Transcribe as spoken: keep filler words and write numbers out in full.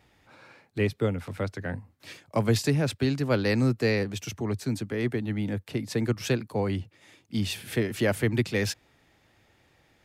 læse bøgerne for første gang. Og hvis det her spil, det var landet, da, hvis du spoler tiden tilbage, Benjamin, og tænker du selv går i, i fjerde femte klasse,